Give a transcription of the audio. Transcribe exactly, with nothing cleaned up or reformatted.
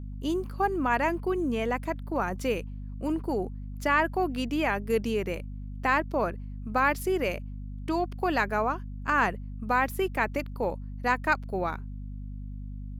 ᱤᱧ ᱠᱷᱚᱱ ᱢᱟᱨᱟᱝ ᱠᱩᱧ ᱧᱮᱞ ᱟᱠᱟᱫ ᱠᱚᱣᱟ ᱡᱮ ᱩᱱᱠᱩ ᱪᱟᱨ ᱠᱚ ᱜᱤᱰᱤᱭᱟ ᱜᱟᱹᱰᱭᱟᱹ ᱨᱮ, ᱛᱟᱨᱯᱚᱨ ᱵᱟᱹᱲᱥᱤ ᱨᱮ ᱴᱳᱯ ᱠᱚ ᱞᱟᱜᱟᱣᱟ ᱟᱨ ᱵᱟᱹᱲᱥᱤ ᱠᱟᱛᱮᱫ ᱠᱚ ᱨᱟᱠᱟᱵ ᱠᱚᱣᱟ ᱾